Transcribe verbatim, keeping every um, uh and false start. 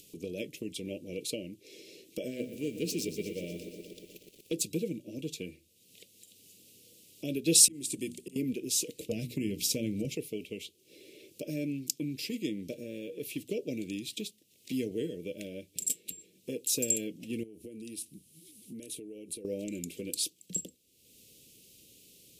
the electrodes or not while it's on. But uh, this is a bit of a, it's a bit of an oddity. And it just seems to be aimed at this sort of quackery of selling water filters. But um, intriguing, but uh, if you've got one of these, just be aware that uh, it's, uh, you know, when these metal rods are on and when it's